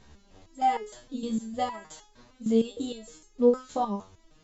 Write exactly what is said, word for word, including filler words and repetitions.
That is that. There is. Look for.